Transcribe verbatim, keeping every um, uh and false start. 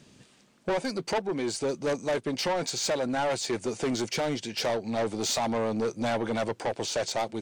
Well, I think the problem is that, that they've been trying to sell a narrative that things have changed at Cheltenham over the summer and that now we're going to have a proper set-up with